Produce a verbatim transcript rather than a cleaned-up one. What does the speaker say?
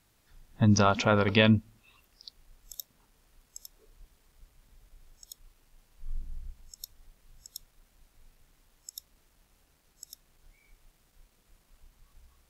and uh, try that again.